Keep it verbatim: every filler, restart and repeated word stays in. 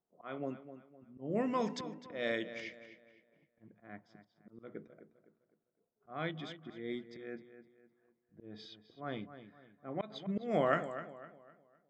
I want normal to edge and axis. And look at that. I just created this plane. Now what's more,